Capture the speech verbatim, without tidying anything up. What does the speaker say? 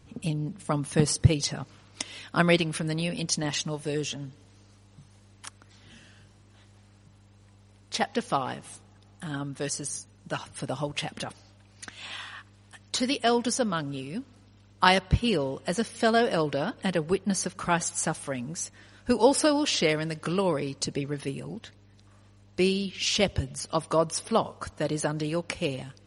in from First Peter. I'm reading from the New International Version. Chapter five, um, verses the, for the whole chapter. To the elders among you, I appeal as a fellow elder and a witness of Christ's sufferings, who also will share in the glory to be revealed. Be shepherds of God's flock that is under your care,